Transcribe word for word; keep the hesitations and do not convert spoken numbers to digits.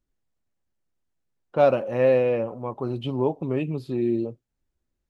Cara, é uma coisa de louco mesmo se